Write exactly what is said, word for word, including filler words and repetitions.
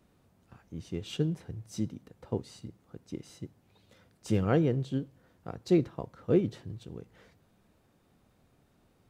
啊一些深层肌理的透析和解析。简而言之啊，这套可以称之为